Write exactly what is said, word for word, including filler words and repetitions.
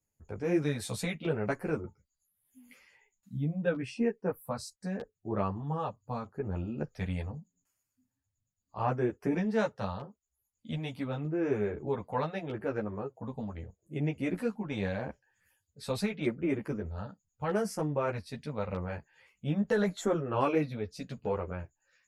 இது சொசைட்டில நடக்கிறது. இந்த விஷயத்த ஃபர்ஸ்ட் ஒரு அம்மா அப்பாவுக்கு நல்லா தெரியணும். அது தெரிஞ்சாதான் இன்னைக்கு வந்து ஒரு குழந்தைங்களுக்கு அதை நம்ம கொடுக்க முடியும். இன்னைக்கு இருக்கக்கூடிய சொசைட்டி எப்படி இருக்குதுன்னா, பணம் சம்பாரிச்சுட்டு வர்றவன், இன்டெலெக்சுவல் நாலேஜ் வச்சுட்டு போறவன்,